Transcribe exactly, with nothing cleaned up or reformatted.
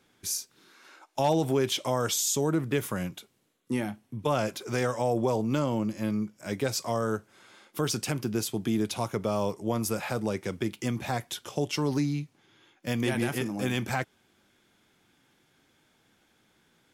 all of which are sort of different. Yeah. But they are all well known. And I guess our first attempt at this will be to talk about ones that had like a big impact culturally and maybe yeah, an, an impact